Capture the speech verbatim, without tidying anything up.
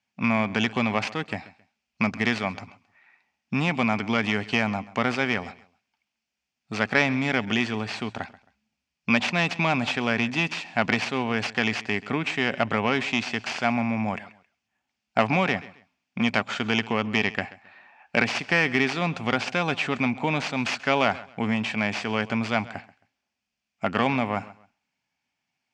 Но далеко на востоке, над горизонтом, небо над гладью океана порозовело. За краем мира близилось утро. Ночная тьма начала редеть, обрисовывая скалистые кручи, обрывающиеся к самому морю. А в море, не так уж и далеко от берега, рассекая горизонт, вырастала черным конусом скала, увенчанная силуэтом замка. Огромного,